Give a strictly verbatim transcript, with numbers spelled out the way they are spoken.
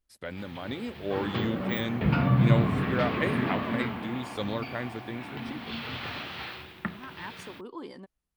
spend the money, or you can, you know, figure out, hey, how can I do similar kinds of things for cheaper? Yeah, absolutely. And